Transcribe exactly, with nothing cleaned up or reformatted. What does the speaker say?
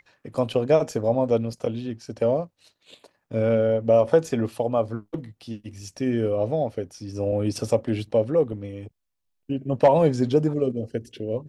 Et quand tu regardes, c'est vraiment de la nostalgie, et cetera. Euh, bah, en fait, c'est le format vlog qui existait euh, avant, en fait. Ils ont, et ça s'appelait juste pas vlog, mais nos parents, ils faisaient déjà des vlogs, en fait, tu vois.